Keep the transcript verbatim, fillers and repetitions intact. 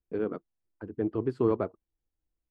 เออแบบอาจจะเป็นตัวพิสูจน์ว่าแบบ